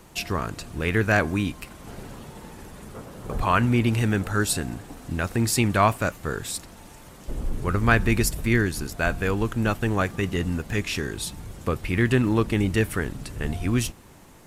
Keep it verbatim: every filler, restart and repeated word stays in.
restaurant later that week. Upon meeting him in person, nothing seemed off at first. One of my biggest fears is that they'll look nothing like they did in the pictures, but Peter didn't look any different, and he was